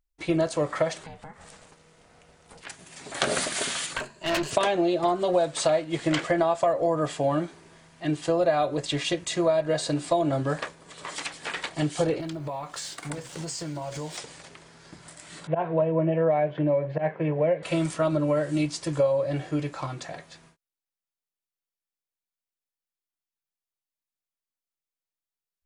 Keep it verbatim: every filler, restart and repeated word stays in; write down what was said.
peanuts or crushed paper. And finally, on the website, you can print off our order form and fill it out with your ship to address and phone number and put it in the box with the SIM module. That way, when it arrives, we know exactly where it came from and where it needs to go and who to contact.